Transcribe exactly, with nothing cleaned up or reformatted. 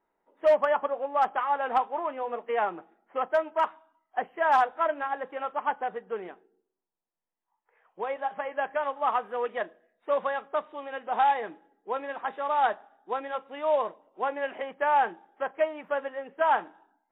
سوف يخلق الله تعالى لها قرون يوم القيامة ستنطح الشاة القرنة التي نطحتها في الدنيا. وإذا فإذا كان الله عز وجل سوف يقتص من البهائم ومن الحشرات ومن الطيور ومن الحيتان، فكيف بالإنسان